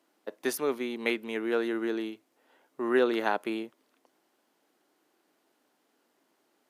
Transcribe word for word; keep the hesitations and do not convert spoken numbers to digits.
This movie made me really, really, really happy.